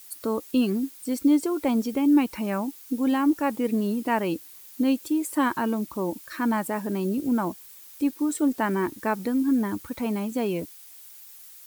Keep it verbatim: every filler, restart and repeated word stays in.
स्ट' इं जिस्निजौ दाइनजिदाइन मायथाइयाव गुलाम कादिरनि दारै नैथि शाह आलमखौ खाना जाहोनायनि उनाव तिपु सुल्तानआ गाबदों होनना फोथायनाय जायो।